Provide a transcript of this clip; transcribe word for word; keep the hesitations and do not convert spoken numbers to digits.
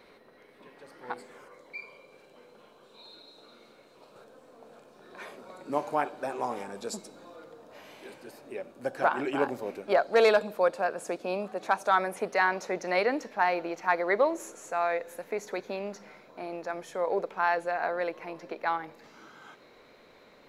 Not quite that long, Anna, just, just, just yeah, the cup, right, you're right. looking forward to it. Yeah, really looking forward to it this weekend. The Trust Diamonds head down to Dunedin to play the Otago Rebels, so it's the first weekend, and I'm sure all the players are, are really keen to get going.